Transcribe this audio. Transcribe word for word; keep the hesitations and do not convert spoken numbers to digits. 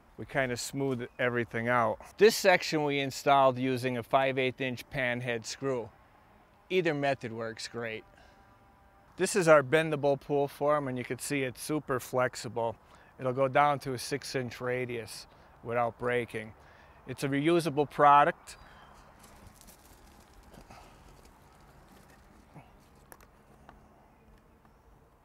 we kind of smooth everything out. This section we installed using a five eighths inch pan head screw. Either method works great. This is our bendable pull form, and you can see it's super flexible. It'll go down to a six inch radius without breaking. It's a reusable product.